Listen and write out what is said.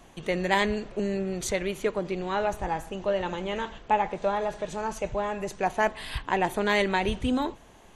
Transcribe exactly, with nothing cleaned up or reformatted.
Y tendrán un servicio continuado hasta las cinco de la mañana para que todas las personas se puedan desplazar a la zona del Marítimo.